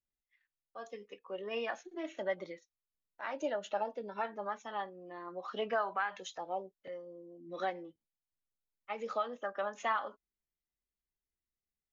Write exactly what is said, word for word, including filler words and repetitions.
فترة الكلية أصلا لسه بدرس. عادي لو اشتغلت النهاردة مثلا مخرجة وبعده اشتغلت آه، مغني، عادي خالص لو كمان ساعة قلت.